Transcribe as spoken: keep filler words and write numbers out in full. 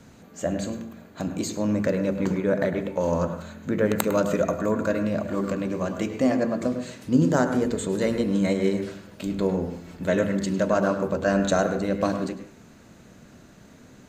Samsung. हम इस phone में करेंगे अपनी वीडियो एडिट और वीडियो एडिट के बाद फिर अपलोड करेंगे। अपलोड करने के बाद देखते हैं, अगर मतलब नींद आती है तो सो जाएंगे, नहीं आई कि तो वैलोरेंट जिंदाबाद। आपको पता है हम चार बजे या पाँच बजे